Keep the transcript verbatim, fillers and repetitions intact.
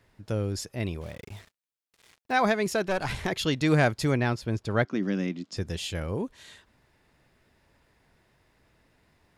those anyway. Now, having said that, I actually do have two announcements directly related to the show.